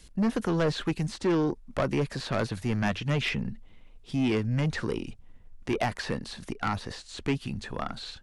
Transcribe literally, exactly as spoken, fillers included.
Nevertheless, we can still, by the exercise of the imagination, hear mentally the accents of the artist speaking to us.